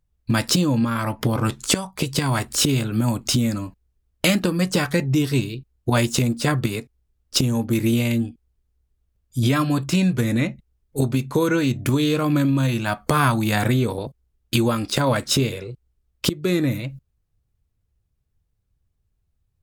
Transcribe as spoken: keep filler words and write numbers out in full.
Maceng omaro poto cok ki cawa acel me otyeno. Ento me cake diki wa i ceng cabit, ceng obi ryeny. Yamo tin bene obi kodo i dwiro me mail apar wi aryo i wang cawa acel ki bene